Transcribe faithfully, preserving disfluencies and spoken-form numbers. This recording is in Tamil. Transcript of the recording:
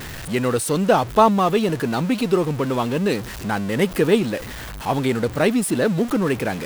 என்னோட சொந்த அப்பா அம்மாவே எனக்கு நம்பிக்கை துரோகம் பண்ணுவாங்கன்னு நான் நினைக்கவே இல்ல. அவங்க என்னோட பிரைவசில மூக்க நுழைக்கிறாங்க.